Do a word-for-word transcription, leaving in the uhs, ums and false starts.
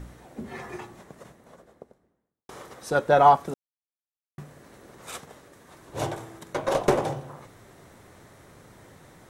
Set that off to the